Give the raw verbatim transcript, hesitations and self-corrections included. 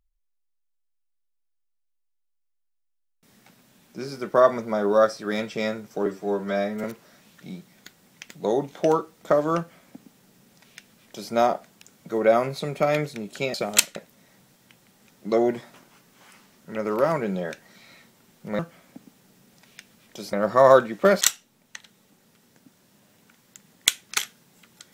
This is the problem with my Rossi Ranchan forty-four Magnum. The load port cover does not go down sometimes, and you can't load another round in there. Doesn't matter how hard you press.